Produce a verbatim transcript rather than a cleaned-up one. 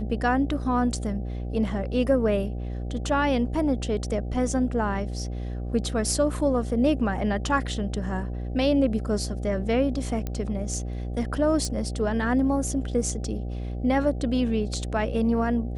began to haunt them in her eager way, to try and penetrate their peasant lives, which were so full of enigma and attraction to her, mainly because of their very defectiveness, their closeness to an animal simplicity, never to be reached by anyone